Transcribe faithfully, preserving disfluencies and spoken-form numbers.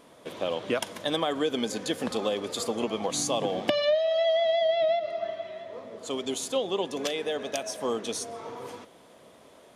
pedal. Yep. And then my rhythm is a different delay with just a little bit more subtle. So there's still a little delay there, but that's for just